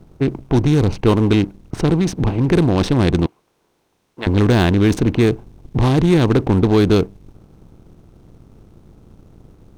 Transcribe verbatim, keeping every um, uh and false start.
പുതിയ റെസ്റ്റോറൻറ്റിൽ സർവീസ് ഭയങ്കര മോശമായിരുന്നു. ഞങ്ങളുടെ ആനിവേഴ്സറിക്ക് ഭാര്യയെ അവിടെ കൊണ്ടുപോയത്